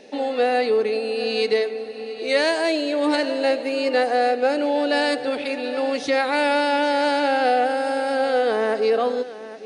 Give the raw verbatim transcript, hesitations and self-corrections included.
ما يريد يا أيها الذين آمنوا لا تحلوا شعائر الله